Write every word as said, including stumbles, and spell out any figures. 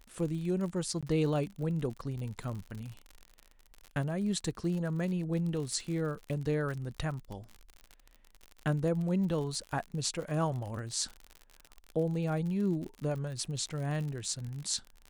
for the Universal Daylight Window Cleaning Company, and I used to clean a many windows here and there in the temple, and them windows at Mister Elmore's, only I knew them as Mister Anderson's,